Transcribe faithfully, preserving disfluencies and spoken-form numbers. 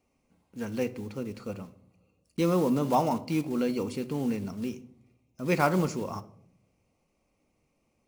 人类独特的特征，因为我们往往低估了有些动物的能力。为啥这么说啊？